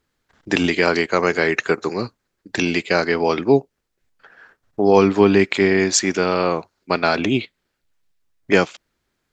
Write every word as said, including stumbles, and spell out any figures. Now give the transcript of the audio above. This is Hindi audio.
दिल्ली के आगे का मैं गाइड कर दूंगा। दिल्ली के आगे वॉल्वो। वॉल्वो लेके सीधा मनाली, या